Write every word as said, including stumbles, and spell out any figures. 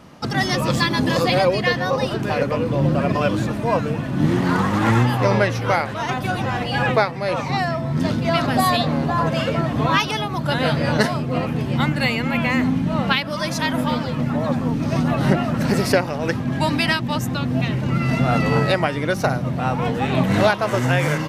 Outra-lhe assim na traseira tirada ali. Agora não estar a maleva se fode. Ele mexe o carro. O carro mexe. Mesmo assim. Ai, olha o meu cabelo. André, anda cá. Pai, vou deixar o Rolly. Vai deixar o Rolly? Vou virar para o stock car. É mais engraçado. Lá estão as regras.